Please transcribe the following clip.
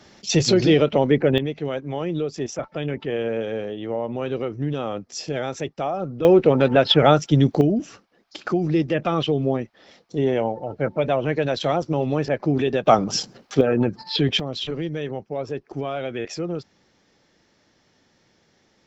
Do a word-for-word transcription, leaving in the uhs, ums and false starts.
C'est sûr que les retombées économiques vont être moindres. Là. C'est certain là, qu'il va y avoir moins de revenus dans différents secteurs. D'autres, on a de l'assurance qui nous couvre, qui couvre les dépenses au moins. Et on ne fait pas d'argent avec une assurance, mais au moins, ça couvre les dépenses. Ceux qui sont assurés, bien, ils vont pouvoir être couverts avec ça. Là.